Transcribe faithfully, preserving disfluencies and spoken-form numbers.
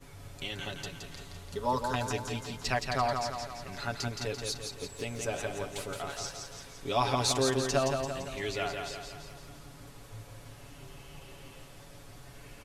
and hunting. Give all kinds of geeky tech talks and hunting tips with things that have worked for us. We all have a story to tell, and here's ours.